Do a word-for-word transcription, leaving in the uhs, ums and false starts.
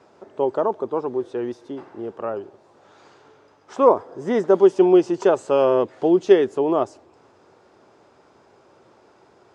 то коробка тоже будет себя вести неправильно. Что? Здесь, допустим, мы сейчас, получается, у нас